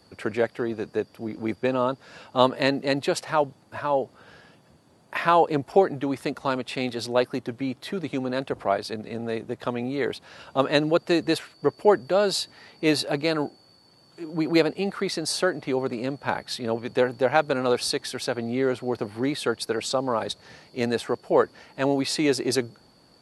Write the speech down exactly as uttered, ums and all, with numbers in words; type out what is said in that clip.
trajectory that, that we, we've been on, um, and, and just how, how, how important do we think climate change is likely to be to the human enterprise in, in the, the coming years. Um, and what the, this report does is, again, we, we have an increase in certainty over the impacts. You know, there, there have been another six or seven years worth of research that are summarized in this report. And what we see is, is a